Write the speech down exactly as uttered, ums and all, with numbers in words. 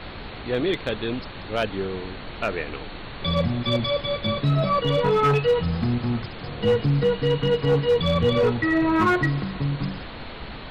የአሜሪካ ድምጽ ራዲዮ ጣቢያ ነው።